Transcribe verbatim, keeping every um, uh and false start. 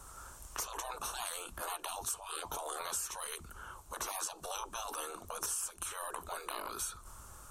Children play and adults walk along a street which has a blue building with secured windows.